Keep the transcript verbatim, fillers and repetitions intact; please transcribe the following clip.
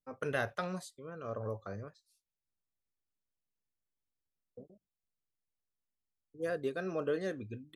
Ah, pendatang Mas, gimana orang lokalnya Mas? Oh, iya, dia kan modalnya lebih gede.